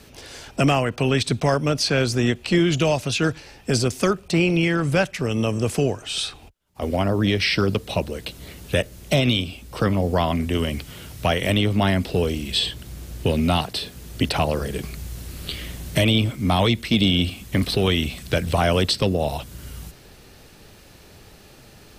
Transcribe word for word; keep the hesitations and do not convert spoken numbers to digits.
The Maui Police Department says the accused officer is a thirteen-year veteran of the force. I want to reassure the public that any criminal wrongdoing by any of my employees will not be tolerated. Any Maui P D employee that violates the law